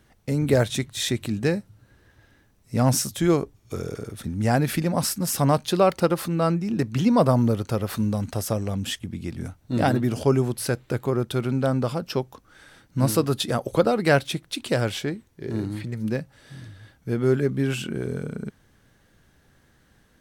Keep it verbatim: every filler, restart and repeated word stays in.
en gerçekçi şekilde yansıtıyor e, film. Yani film aslında sanatçılar tarafından değil de bilim adamları tarafından tasarlanmış gibi geliyor. Hı-hı. Yani bir Hollywood set dekoratöründen daha çok NASA'da, yani o kadar gerçekçi ki her şey e, filmde. Hı-hı. Ve böyle bir e,